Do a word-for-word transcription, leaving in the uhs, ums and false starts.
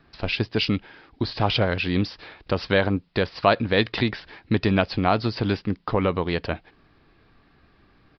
faschistischen Ustascha-Regimes, das während des Zweiten Weltkriegs mit den Nationalsozialisten kollaborierte.